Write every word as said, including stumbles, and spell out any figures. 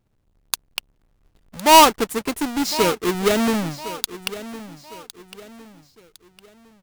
ball ketekete bi hye ewia no mu.